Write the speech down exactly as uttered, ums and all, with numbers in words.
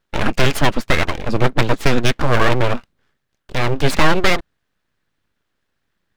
Jeg deltager på stikkerne, altså du ikke melder til, at de ikke kommer med dig. Jamen, de skal anbinde.